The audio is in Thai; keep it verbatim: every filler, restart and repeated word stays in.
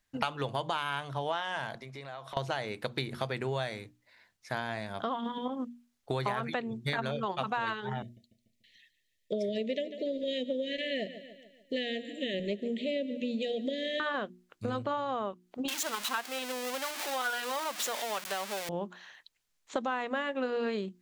ตำหลวงพระบางเขาว่าจริงๆแล้วเขาใส่กะปิเข้าไปด้วยใช่ครับอ๋อกลัวย้ายไปอยู่อ๋อมันเป็นกรุงเทพแล้วตำหลวงปรับตัวพระบางยากโอ้ยไม่ต้องกลัวเพราะว่าร้านอาหารในกรุงเทพมันมีเยอะมากอืแล้วก็มมีสารพัดเมนูไม่ต้องกลัวเลยว่าแบบจะอดเดี๋ยวโหสบายมากเลย